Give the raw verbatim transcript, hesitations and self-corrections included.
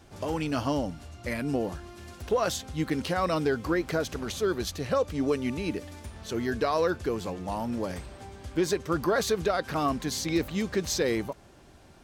owning a home, and more. Plus, you can count on their great customer service to help you when you need it, so your dollar goes a long way. Visit Progressive dot com to see if you could save